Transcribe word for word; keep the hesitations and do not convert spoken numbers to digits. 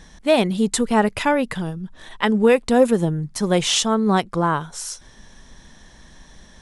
Then he took out a currycomb and worked over them till they shone like glass.